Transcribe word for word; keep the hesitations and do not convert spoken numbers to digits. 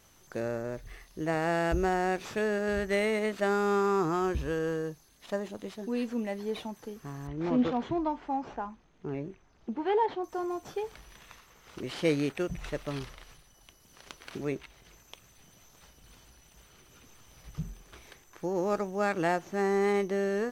cœur la marche des anges. Je savais chanter ça? Oui, vous me l'aviez chanté. Ah, c'est une chanson d'enfant, ça. Oui. Vous pouvez la chanter en entier? Essayez toute, je sais pas. Oui. Pour voir la fin de